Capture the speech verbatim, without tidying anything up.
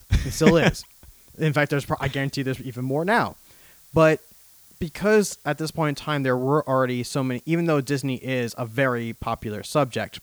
It still is. In fact, there's I guarantee there's even more now. But because at this point in time there were already so many, even though Disney is a very popular subject,